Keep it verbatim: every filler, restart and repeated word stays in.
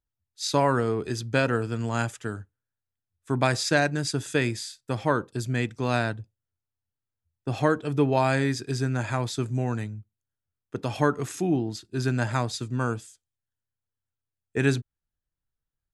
Sorrow is better than laughter, for by sadness of face the heart is made glad. The heart of the wise is in the house of mourning, but the heart of fools is in the house of mirth. It is